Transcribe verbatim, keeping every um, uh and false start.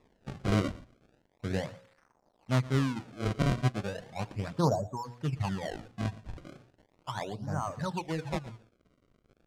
对不对？那所以我真的觉得 OK 啊，对我来说这场有啊，我知道，那会不会痛？